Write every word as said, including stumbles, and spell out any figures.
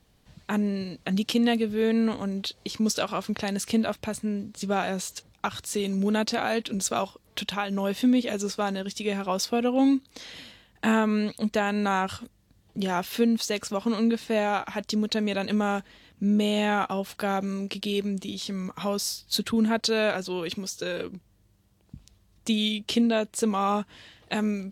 an, an die Kinder gewöhnen und ich musste auch auf ein kleines Kind aufpassen. Sie war erst achtzehn Monate alt und es war auch total neu für mich, also es war eine richtige Herausforderung. Ähm, und dann nach ja, fünf, sechs Wochen ungefähr hat die Mutter mir dann immer mehr Aufgaben gegeben, die ich im Haus zu tun hatte. Also ich musste die Kinderzimmer ähm,